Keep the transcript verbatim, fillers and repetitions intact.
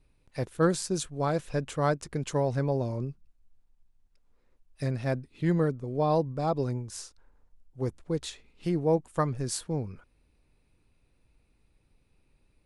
At first his wife had tried to control him alone, and had humored the wild babblings with which he woke from his swoon.